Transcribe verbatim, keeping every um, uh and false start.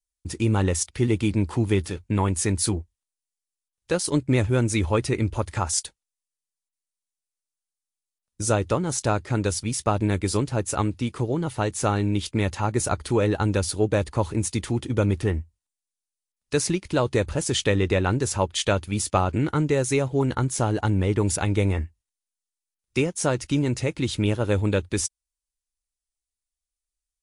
E M A lässt Pille gegen Covid neunzehn zu. Das und mehr hören Sie heute im Podcast. Seit Donnerstag kann das Wiesbadener Gesundheitsamt die Corona-Fallzahlen nicht mehr tagesaktuell an das Robert-Koch-Institut übermitteln. Das liegt laut der Pressestelle der Landeshauptstadt Wiesbaden an der sehr hohen Anzahl an Meldungseingängen. Derzeit gingen täglich mehrere hundert bis